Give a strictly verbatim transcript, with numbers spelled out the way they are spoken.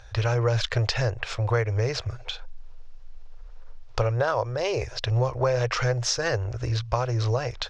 did I rest content from great amazement. But I'm now amazed in what way I transcend these bodies' light.